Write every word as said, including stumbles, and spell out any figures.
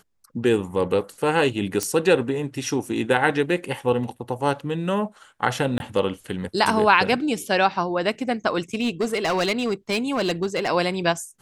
بالضبط. فهاي هي القصة، جربي انت شوفي اذا عجبك احضري مقتطفات منه عشان نحضر الفيلم لا الجزء هو الثاني. عجبني الصراحة. هو ده كده انت قلت لي الجزء الاولاني والتاني ولا الجزء الاولاني بس؟